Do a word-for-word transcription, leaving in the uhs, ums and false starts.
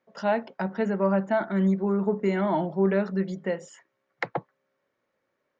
track après avoir atteint un niveau européen en roller de vitesse.